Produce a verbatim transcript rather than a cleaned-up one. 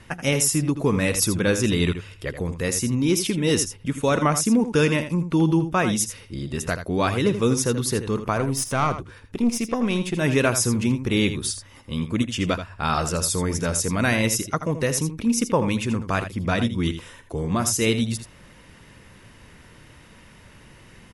S do Comércio Brasileiro, que acontece neste mês de forma simultânea em todo o país, e destacou a relevância do setor para o Estado, principalmente na geração de empregos. Em Curitiba, as ações da Semana S acontecem principalmente no Parque Barigüi, com uma série de